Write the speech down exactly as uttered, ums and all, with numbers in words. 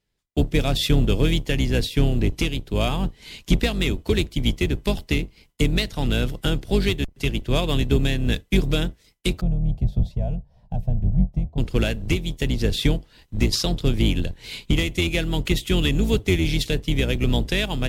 opération de revitalisation des territoires qui permet aux collectivités de porter et mettre en œuvre un projet de territoire dans les domaines urbains, économiques et sociaux afin de lutter contre la dévitalisation des centres-villes. Il a été également question des nouveautés législatives et réglementaires en matière